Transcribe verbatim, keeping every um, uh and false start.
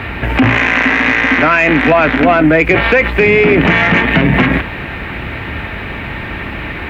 Nine plus one, make it sixty.